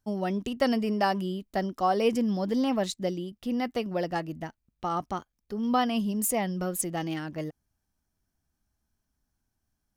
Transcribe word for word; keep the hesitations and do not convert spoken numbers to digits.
ಒಂಟಿತನದಿಂದಾಗಿ ತನ್ ಕಾಲೇಜಿನ್ ಮೊದಲ್ನೇ ವರ್ಷದಲ್ಲಿ ಖಿನ್ನತೆಗ್ ಒಳಗಾಗಿದ್ದ, ಪಾಪ ತುಂಬಾನೇ ಹಿಂಸೆ ಅನ್ಭವ್ಸಿದಾನೆ ಆಗೆಲ್ಲ.